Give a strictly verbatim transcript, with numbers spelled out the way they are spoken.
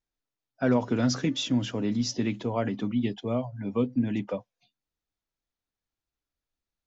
Alors que l'inscription sur les listes électorales est obligatoire, le vote ne l'est pas.